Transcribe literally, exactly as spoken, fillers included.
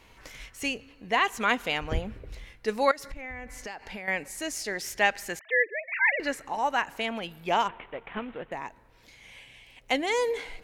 See, that's my family. Divorced parents, step-parents, sisters, step-sisters, just all that family yuck that comes with that. And then